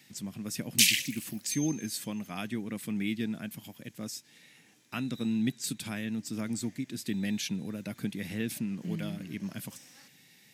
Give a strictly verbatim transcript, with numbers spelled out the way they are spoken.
zu machen, was ja auch eine wichtige Funktion ist von Radio oder von Medien, einfach auch etwas anderen mitzuteilen und zu sagen, so geht es den Menschen oder da könnt ihr helfen oder mhm. eben einfach